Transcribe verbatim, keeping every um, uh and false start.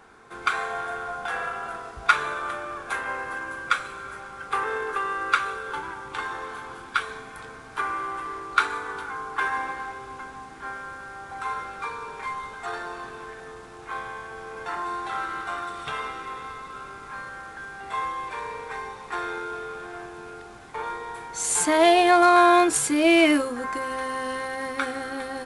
Sail on, silver girl.